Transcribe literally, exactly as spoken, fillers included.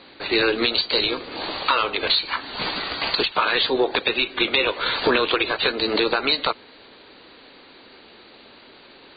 del ministerio a la universidad. Entonces para eso hubo que pedir primero una autorización de endeudamiento